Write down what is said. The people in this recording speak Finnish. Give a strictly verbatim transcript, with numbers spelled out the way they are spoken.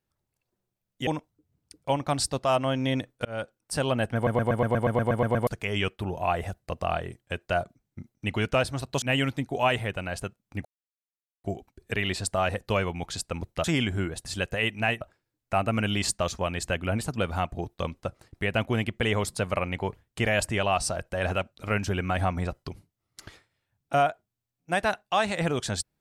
Ja kun on kans tota, noin niin, sellainen, että me voi, voi, voi, voi, voi, voi, voi, voi, voi, voi, ei ole tullut aihetta, tai että niin kuin jotain semmoista, tosi, nämä ei ole nyt niin kuin aiheita näistä niin kuin erillisestä aihe-toivomuksista, mutta tosi lyhyesti, sille, että ei näin, tämä on tämmöinen listaus vaan niistä, ja kyllähän niistä tulee vähän puhuttua, mutta pidetään kuitenkin pelihousut sen verran niin kuin kireästi jalassa, että ei lähdetä rönsyilemään ihan mihin sattuu. Ää, näitä aihe-ehdotuksia